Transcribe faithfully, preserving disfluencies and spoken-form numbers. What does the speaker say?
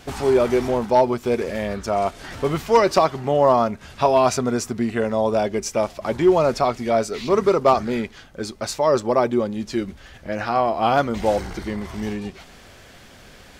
Hopefully I'll get more involved with it. And uh, but before I talk more on how awesome it is to be here and all that good stuff, I do want to talk to you guys a little bit about me as, as far as what I do on YouTube and how I'm involved with the gaming community.